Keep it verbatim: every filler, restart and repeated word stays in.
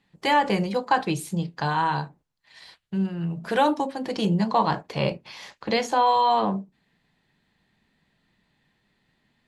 떼야 되는 효과도 있으니까. 음, 그런 부분들이 있는 것 같아. 그래서